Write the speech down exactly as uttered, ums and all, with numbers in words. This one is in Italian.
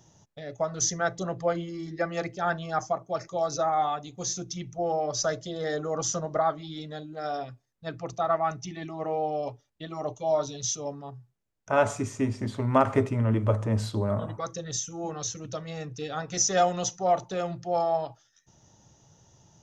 Eh, quando si mettono poi gli americani a fare qualcosa di questo tipo, sai che loro sono bravi nel, nel portare avanti le loro, le loro cose, insomma. Ah sì sì sì, sul marketing non li batte Non li nessuno. batte nessuno, assolutamente, anche se è uno sport un po',